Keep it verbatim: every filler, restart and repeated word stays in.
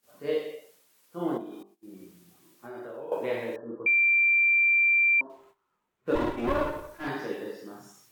で共にあなたを礼拝することとても感謝いたします。